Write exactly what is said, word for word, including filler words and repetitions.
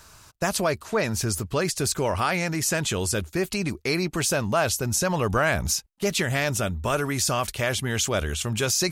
That's why Quince is the place to score high-end essentials at fifty to eighty percent less than similar brands. Get your hands on buttery soft cashmere sweaters from just six